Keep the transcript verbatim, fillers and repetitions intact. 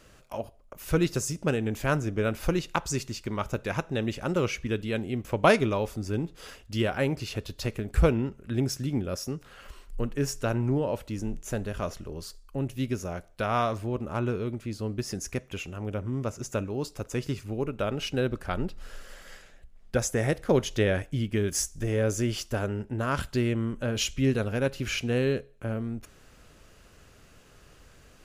auch völlig, das sieht man in den Fernsehbildern, völlig absichtlich gemacht hat. Der hat nämlich andere Spieler, die an ihm vorbeigelaufen sind, die er eigentlich hätte tackeln können, links liegen lassen und ist dann nur auf diesen Zendejas los. Und wie gesagt, da wurden alle irgendwie so ein bisschen skeptisch und haben gedacht, hm, was ist da los? Tatsächlich wurde dann schnell bekannt, dass der Headcoach der Eagles, der sich dann nach dem äh, Spiel dann relativ schnell ähm,